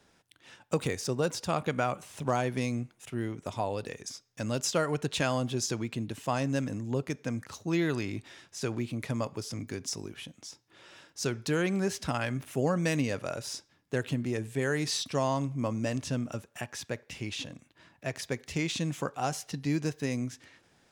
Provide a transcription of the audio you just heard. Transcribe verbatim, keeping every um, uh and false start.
Okay, so let's talk about thriving through the holidays. And let's start with the challenges so we can define them and look at them clearly so we can come up with some good solutions. So during this time, for many of us, there can be a very strong momentum of expectation. Expectation for us to do the things